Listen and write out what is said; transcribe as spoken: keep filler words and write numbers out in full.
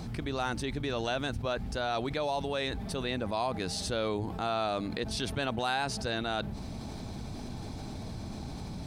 Could be line two, could be the eleventh, but uh, we go all the way until the end of August. So um, it's just been a blast, and uh,